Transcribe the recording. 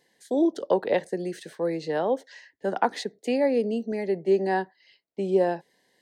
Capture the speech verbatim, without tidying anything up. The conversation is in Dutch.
voelt ook echt de liefde voor jezelf, dan accepteer je niet meer de dingen die je